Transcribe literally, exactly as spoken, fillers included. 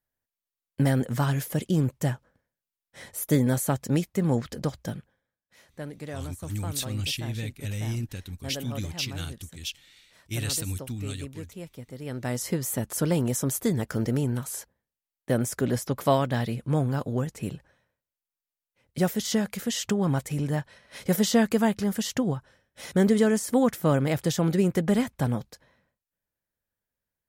Men varför inte? Stina satt mitt emot dottern. Den gröna soffan var inte särskilt bekväm, men den hörde hemma i huset. Den hade stått i biblioteket i Renbergshuset så länge som Stina kunde minnas. Den skulle stå kvar där i många år till. Jag försöker förstå, Mathilde. Jag försöker verkligen förstå. Men du gör det svårt för mig eftersom du inte berättar något.